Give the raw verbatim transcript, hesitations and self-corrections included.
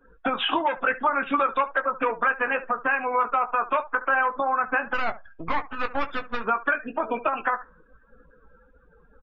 Хубав прехвърляш удар, топката се оплетене, спасяемо вратата, топката е отново на центъра, гости започват за трети път оттам как